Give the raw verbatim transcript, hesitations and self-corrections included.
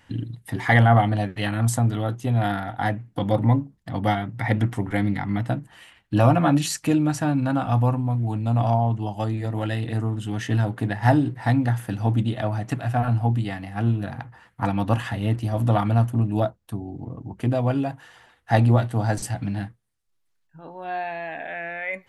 في الحاجة اللي أنا بعملها دي. يعني أنا مثلا دلوقتي أنا قاعد ببرمج أو ب- بحب البروجرامينج عامة. لو أنا ما عنديش سكيل مثلا إن أنا أبرمج وإن أنا أقعد وأغير وألاقي ايرورز وأشيلها وكده، هل هنجح في الهوبي دي أو هتبقى فعلا هوبي؟ يعني هل على مدار حياتي هفضل أعملها طول الوقت و- وكده، ولا هاجي وقت وهزهق منها؟ هو آه،